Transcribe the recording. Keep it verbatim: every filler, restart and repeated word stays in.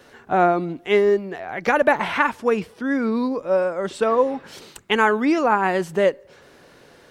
Um, and I got about halfway through uh, or so, and I realized that